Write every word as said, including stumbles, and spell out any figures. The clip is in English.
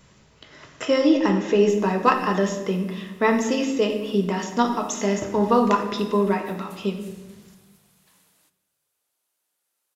Clearly unfazed by what others think, Ramsay said he does not obsess over what people write about him.